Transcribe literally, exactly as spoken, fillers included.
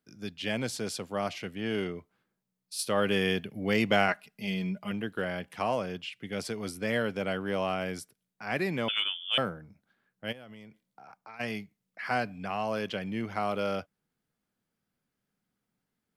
the genesis of Rosh Review started way back in undergrad college, because it was there that I realized I didn't know how to learn, right? I mean, I had knowledge. I knew how to